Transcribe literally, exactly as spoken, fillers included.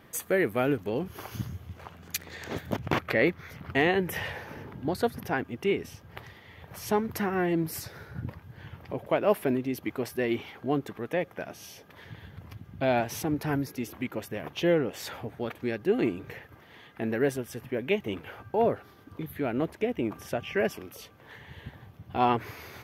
It's very valuable. Okay, and most of the time it is. Sometimes, or quite often, it is because they want to protect us. Uh, sometimes it is because they are jealous of what we are doing and the results that we are getting, or if you are not getting such results. Uh,